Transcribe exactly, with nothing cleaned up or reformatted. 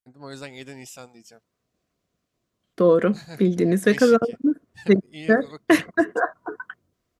O yüzden yedi Nisan diyeceğim. Doğru. Bildiniz ve beş iki. kazandınız. İyi, Tebrikler. okey.